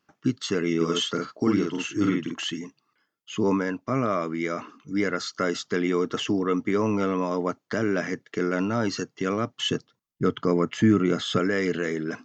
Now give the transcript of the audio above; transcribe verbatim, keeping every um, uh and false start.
pizzerioista kuljetusyrityksiin. Suomeen palaavia vierastaistelijoita suurempi ongelma ovat tällä hetkellä naiset ja lapset, jotka ovat Syyriassa leireillä.